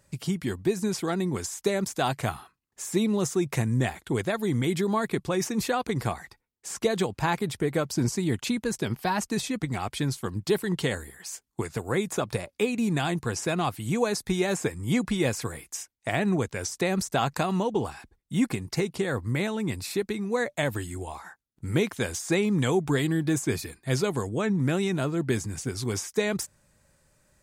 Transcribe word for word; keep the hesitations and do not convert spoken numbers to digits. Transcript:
to keep your business running with Stamps dot com. Seamlessly connect with every major marketplace and shopping cart. Schedule package pickups and see your cheapest and fastest shipping options from different carriers, with rates up to eighty-nine percent off U S P S and U P S rates. And with the Stamps dot com mobile app, you can take care of mailing and shipping wherever you are. Make the same no-brainer decision as over one million other businesses with Stamps.